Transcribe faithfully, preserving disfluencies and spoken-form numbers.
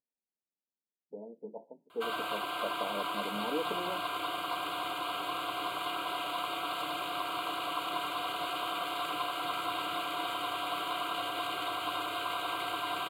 Tem, tem bastante coisa que eu posso destacar relacionada à área também.